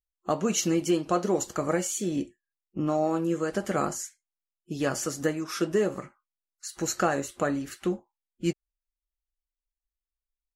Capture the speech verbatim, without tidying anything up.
Обычный день подростка в России, но не в этот раз. Я создаю шедевр. Спускаюсь по лифту.